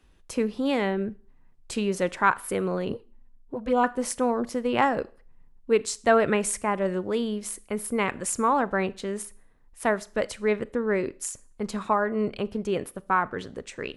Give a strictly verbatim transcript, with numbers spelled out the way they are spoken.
to him, to use a trite simile, will be like the storm to the oak, which, though it may scatter the leaves and snap the smaller branches, serves but to rivet the roots and to harden and condense the fibers of the tree.